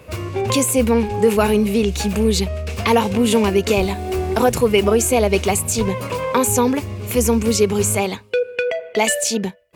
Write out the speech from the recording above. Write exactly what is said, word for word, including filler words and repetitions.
Que c'est bon de voir une ville qui bouge. Alors bougeons avec elle. Retrouvez Bruxelles avec la S T I B. Ensemble, faisons bouger Bruxelles. La S T I B.